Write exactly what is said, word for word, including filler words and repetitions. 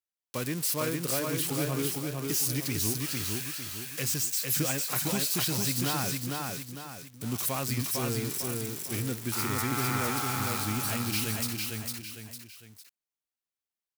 Bei den zwei, bei den drei, die ich probiert habe, ist es wirklich so. Es ist für ein akustisches Signal, wenn du quasi quasi behindert bist oder sehbehindert, eingeschränkt, eingeschränkt.